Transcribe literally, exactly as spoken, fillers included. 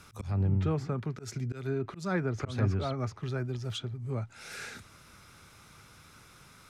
kochanym... Joe Sample to jest lider Crusaders. Crusaders. A nas Crusaders zawsze była